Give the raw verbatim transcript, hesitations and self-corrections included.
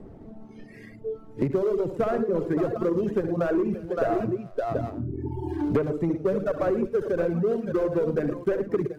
Y todos los años ellos producen una lista de los cincuenta países en el mundo donde el ser cristiano